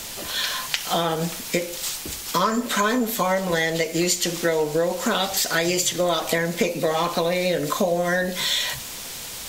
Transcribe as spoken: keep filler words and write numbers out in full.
Um, it, on prime farmland that used to grow row crops, I used to go out there and pick broccoli and corn.